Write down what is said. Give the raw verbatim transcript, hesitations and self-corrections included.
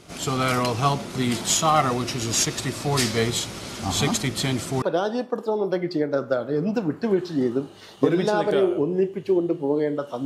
So that it'll help the solder, which is a sixty forty base, sixty ten forty. പരാജയപ്പെടുത്തണമെന്നുണ്ടെങ്കിൽ ചെയ്യേണ്ടതാണ് എന്ത് വിട്ടുവീഴ്ച ചെയ്തും എല്ലാവരെയും ഒന്നിപ്പിച്ചുകൊണ്ട് പോകേണ്ട